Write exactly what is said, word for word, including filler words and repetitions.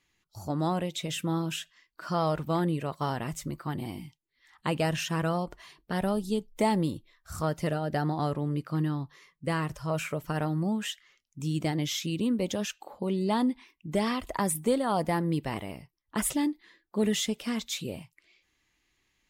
خمار چشماش کاروانی رو غارت میکنه. اگر شراب برای دمی خاطر آدم آروم میکنه و دردهاش رو فراموش، دیدن شیرین به جاش کلن درد از دل آدم میبره. اصلا گل و شکر چیه؟